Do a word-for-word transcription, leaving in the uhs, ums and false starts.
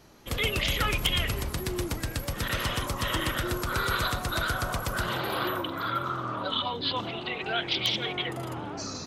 The whole fucking thing is actually shaking.